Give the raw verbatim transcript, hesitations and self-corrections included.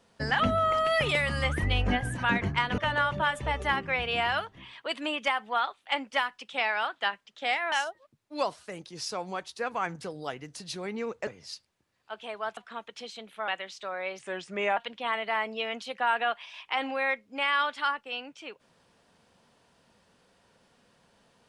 Hello, you're listening to Smart Animal on All Paws Pet Talk Radio with me, Deb Wolf, and Doctor Carol. Doctor Carol. Well, thank you so much, Deb. I'm delighted to join you. Okay, well, it's a competition for weather stories. There's me up in Canada and you in Chicago, and we're now talking to